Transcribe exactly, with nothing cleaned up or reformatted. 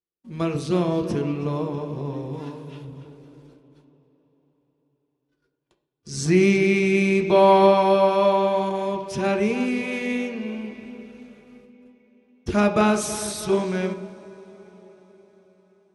مرضات الله زیباترین تبسم